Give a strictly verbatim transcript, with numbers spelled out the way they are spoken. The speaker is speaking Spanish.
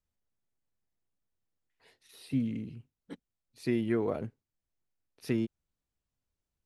Sí, sí, yo igual. Sí.